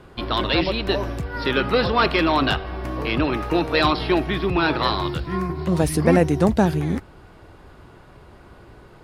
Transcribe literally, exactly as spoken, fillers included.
Tendre rigide, c'est le besoin qu'elle en a, et non une compréhension plus ou moins grande. On va se balader dans Paris.